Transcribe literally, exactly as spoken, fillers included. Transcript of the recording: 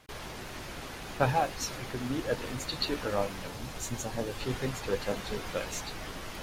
Perhaps we could meet at the Institute around noon, since I have a few things to attend to first.